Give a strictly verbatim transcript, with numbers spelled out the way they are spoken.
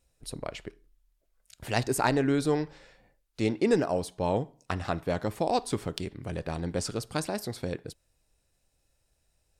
zum Beispiel. Vielleicht ist eine Lösung, den Innenausbau an Handwerker vor Ort zu vergeben, weil er da ein besseres Preis-Leistungs-Verhältnis hat.